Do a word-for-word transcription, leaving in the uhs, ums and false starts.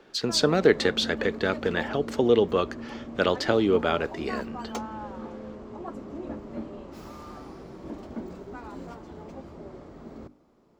and some other tips I picked up in a helpful little book that I'll tell you about at the end.